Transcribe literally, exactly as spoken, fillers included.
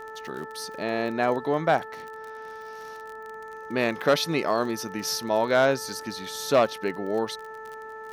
troops. And now we're going back. Man, crushing the armies of these small guys just gives you such big wars.